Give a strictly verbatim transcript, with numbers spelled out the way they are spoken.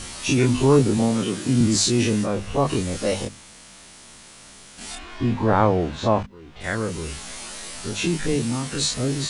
She enjoyed the moment of indecision by plucking at the hip. He growled softly, terribly, but she paid not the slightest